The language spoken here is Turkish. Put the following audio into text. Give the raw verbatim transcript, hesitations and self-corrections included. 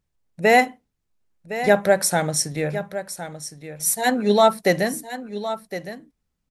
ve ve yaprak sarması diyorum. Yaprak sarması diyorum. Sen yulaf dedin. Sen yulaf dedin.